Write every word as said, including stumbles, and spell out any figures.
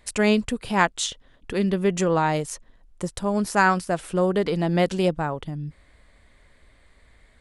strained to catch, to individualize, the tone sounds that floated in a medley about him.